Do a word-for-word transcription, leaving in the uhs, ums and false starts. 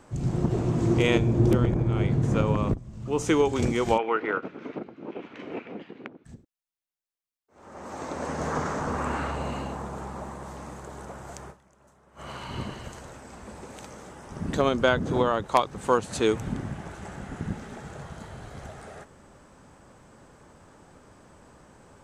and during the night. So uh, we'll see what we can get while we're here. Coming back to where I caught the first two.